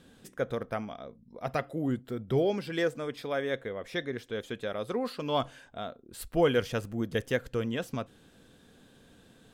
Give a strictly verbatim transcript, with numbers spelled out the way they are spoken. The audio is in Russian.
который там атакует дом Железного Человека и вообще говорит, что я все тебя разрушу, но э, спойлер сейчас будет для тех, кто не смотрел.